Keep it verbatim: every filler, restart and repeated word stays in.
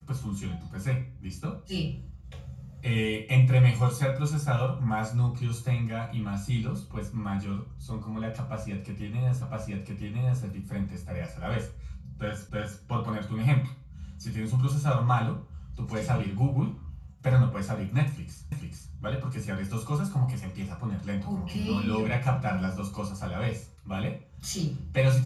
pues funcione tu P C, ¿listo? Sí. Eh, entre mejor sea el procesador, más núcleos tenga y más hilos, pues mayor son como la capacidad que tiene, la capacidad que tiene de hacer diferentes tareas a la vez. Entonces, entonces, por ponerte un ejemplo, si tienes un procesador malo, tú puedes abrir Google, pero no puedes abrir Netflix, Netflix, ¿vale? Porque si abres dos cosas, como que se empieza a poner lento, okay. Como que no logra captar las dos cosas a la vez, ¿vale? Sí. Pero si